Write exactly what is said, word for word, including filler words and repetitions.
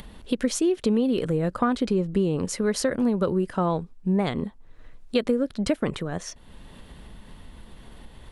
He perceived immediately a quantity of beings who were certainly what we call men, yet they looked different to us.